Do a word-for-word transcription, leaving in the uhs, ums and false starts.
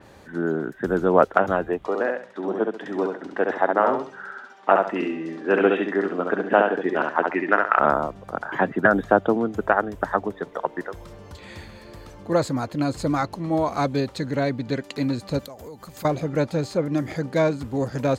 ስለዚህ ዋጣና ዘይኮነ ወተት ህይወት ተረሓናው አቲ ዘሎ ሽግር መከንታተና ሐቂና ሐሲና ንሳተሙን በጣም በሐጎስ ተቀበለው ኩራ ሰማዕትና ሰማዕኩሞ ኣብ ትግራይ ብድርቅን ዝተጠቁ ክፋል ሕብረተሰብ ንምሕጋዝ ብውሕዳት